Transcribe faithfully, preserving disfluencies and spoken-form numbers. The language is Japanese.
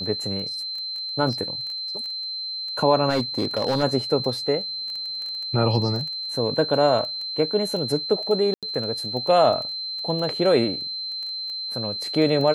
別になんていうの変わらないっていうか同じ人として。なるほどね。そうだから逆にそのずっとここでいるっていうのがちょっと僕はこんな広いその地球に生まれ